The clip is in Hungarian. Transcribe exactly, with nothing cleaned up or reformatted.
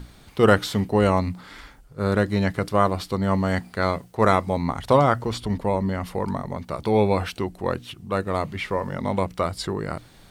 Törekszünk olyan regényeket választani, amelyekkel korábban már találkoztunk valamilyen formában, tehát olvastuk, vagy legalábbis valamilyen adaptációját